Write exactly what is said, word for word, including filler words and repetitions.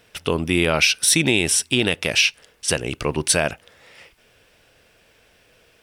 díjas színész, énekes, zenei producer.